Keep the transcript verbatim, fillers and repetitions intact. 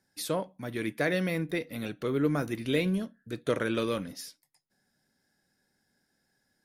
realizó mayoritariamente en el pueblo madrileño de Torrelodones.